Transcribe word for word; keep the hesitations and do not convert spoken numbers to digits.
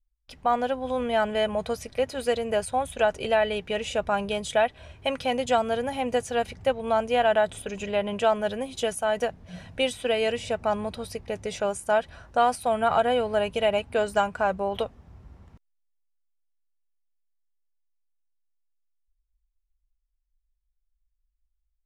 Ekipmanları bulunmayan ve motosiklet üzerinde son sürat ilerleyip yarış yapan gençler hem kendi canlarını hem de trafikte bulunan diğer araç sürücülerinin canlarını hiçe saydı. Bir süre yarış yapan motosikletli şahıslar daha sonra ara yollara girerek gözden kayboldu.